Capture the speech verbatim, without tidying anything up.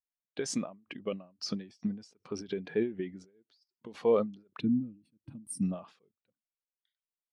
Dessen Amt übernahm zunächst Ministerpräsident Hellwege selbst, bevor im September Richard Tantzen nachfolgte.